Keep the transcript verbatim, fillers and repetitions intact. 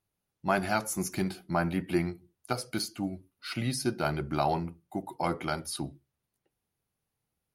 Mein Herzenskind, mein Liebling, das bist du, schließe deine blauen Guckäuglein zu.